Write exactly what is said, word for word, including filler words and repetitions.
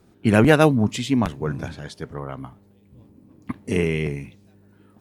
Y le había dado muchísimas vueltas a este programa. Eh,